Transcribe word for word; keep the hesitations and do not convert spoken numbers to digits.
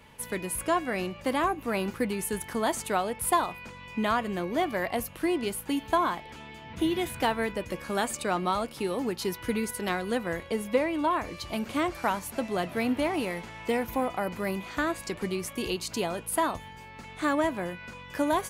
for discovering that our brain produces cholesterol itself, not in the liver as previously thought. He discovered that the cholesterol molecule which is produced in our liver is very large and can't cross the blood-brain barrier. Therefore, our brain has to produce the H D L itself. However, cholesterol